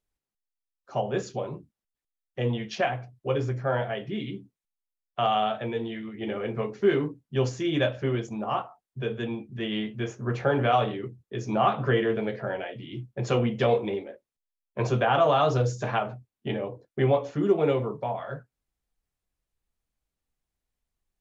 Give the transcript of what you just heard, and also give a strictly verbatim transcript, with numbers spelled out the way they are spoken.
call this one, and you check what is the current I D, uh, and then you you know invoke foo, you'll see that foo is not the the the this return value is not greater than the current I D, and so we don't name it. And so that allows us to have, you know, we want foo to win over bar.